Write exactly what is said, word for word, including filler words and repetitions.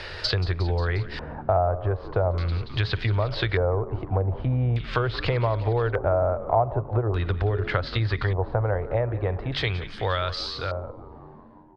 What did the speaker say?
into glory. Uh, just um, just a few months ago, when he first came on board, uh, onto literally the board of trustees at Greenville Seminary, and began teaching for us. Uh,